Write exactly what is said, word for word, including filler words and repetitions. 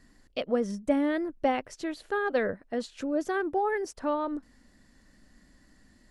It was Dan Baxter's father, as true as I'm born, Tom.